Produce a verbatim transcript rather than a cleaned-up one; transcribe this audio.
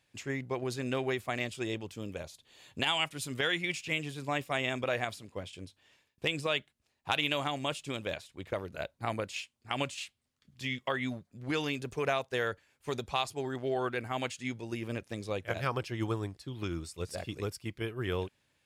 intrigued, but was in no way financially able to invest. Now, after some very huge changes in life, I am, but I have some questions. Things like, how do you know how much to invest? We covered that. How much How much do you, are you willing to put out there for the possible reward, and how much do you believe in it? Things like and that. And how much are you willing to lose? Let's exactly. keep let's keep it real.